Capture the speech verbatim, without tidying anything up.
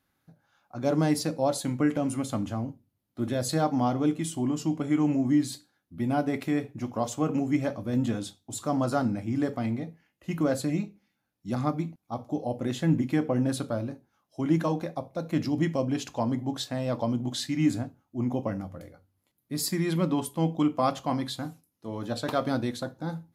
अगर मैं इसे और सिंपल टर्म्स में समझाऊं तो जैसे आप मार्वल की सोलो सुपर हीरो मूवीज बिना देखे जो क्रॉसओवर मूवी है अवेंजर्स उसका मजा नहीं ले पाएंगे, ठीक वैसे ही यहाँ भी आपको ऑपरेशन डीके पढ़ने से पहले होली काउ के अब तक के जो भी पब्लिश्ड कॉमिक बुक्स हैं या कॉमिक बुक सीरीज हैं उनको पढ़ना पड़ेगा। इस सीरीज में दोस्तों कुल पांच कॉमिक्स हैं, तो जैसा कि आप यहाँ देख सकते हैं